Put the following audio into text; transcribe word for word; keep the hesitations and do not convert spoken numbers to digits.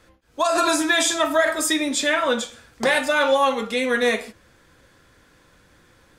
Welcome to this edition of Reckless Eating Challenge. Matt Zion along with Gamer Nick.